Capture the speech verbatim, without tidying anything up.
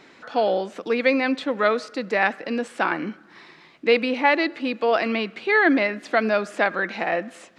poles, leaving them to roast to death in the sun. They beheaded people and made pyramids from those severed heads.